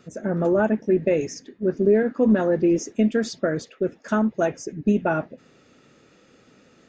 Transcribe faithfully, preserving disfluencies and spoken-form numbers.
are melodically based, with lyrical melodies interspersed with complex bebop.